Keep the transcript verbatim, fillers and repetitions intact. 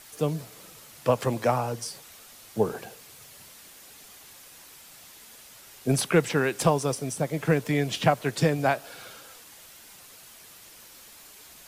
them, but from God's word. In Scripture, it tells us in Second Corinthians chapter ten that